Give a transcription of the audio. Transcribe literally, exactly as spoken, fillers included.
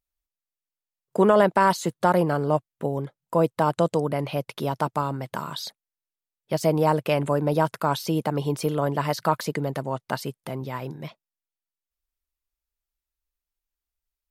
Kun olen päässyt tarinan loppuun, koittaa totuuden hetki ja tapaamme taas. Ja sen jälkeen voimme jatkaa siitä, mihin silloin lähes kaksikymmentä vuotta sitten jäimme.